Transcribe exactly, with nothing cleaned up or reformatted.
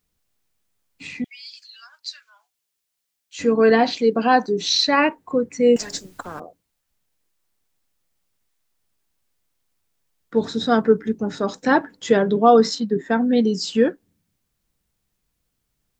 Puis lentement, tu relâches les bras de chaque côté de ton corps pour que ce soit un peu plus confortable. Tu as le droit aussi de fermer les yeux.